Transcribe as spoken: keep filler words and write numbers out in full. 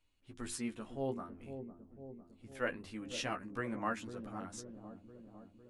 He perceived a hold on me. He threatened he would shout and bring the Martians upon us.